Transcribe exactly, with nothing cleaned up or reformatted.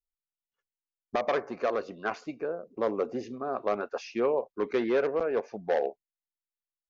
Va practicar la gimnàstica, l'atletisme, la natació, l'hoquei herba i el futbol.